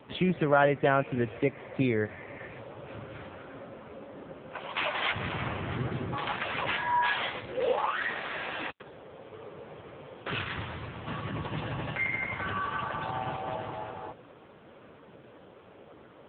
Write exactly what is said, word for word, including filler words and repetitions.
choose to ride it down to the sixth tier.